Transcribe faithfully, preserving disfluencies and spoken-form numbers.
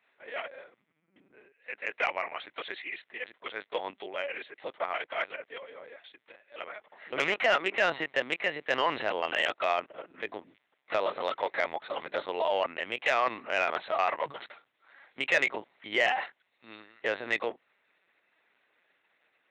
ja että et, tämä on varmasti tosi siistiä. Ja sitten kun se tuohon tulee, niin sitten olet vähän aikaa silleen, että joo joo, ja sitten elämä jatkuu. No mikä, mikä, on sitten, mikä sitten on sellainen, joka on niin kuin sellaisella kokemuksella, mitä sulla on, niin mikä on elämässä arvokasta? Mikä niin kuin jää? Mm. Ja se niin kuin,